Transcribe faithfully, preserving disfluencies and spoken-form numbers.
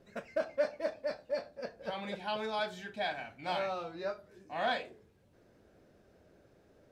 How many how many lives does your cat have? Nine. Uh, yep. All right.